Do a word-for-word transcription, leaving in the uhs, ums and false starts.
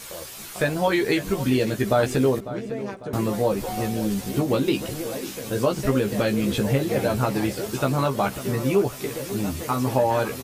Sen har ju är problemet i Barcelona, han har varit genuint dålig. Det var inte problemet i Bayern München heller, han hade vissa, utan han har varit medioker. Han har